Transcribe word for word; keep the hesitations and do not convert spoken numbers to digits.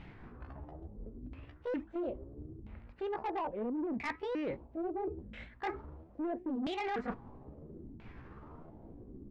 พี่พี่พี่ไม่ค่อยบอกเองมันอยู่ครับพี่ก็เลือกสีนี้กันเลย